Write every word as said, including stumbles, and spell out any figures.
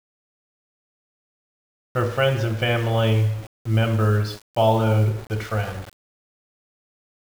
Her friends and family members followed the trend.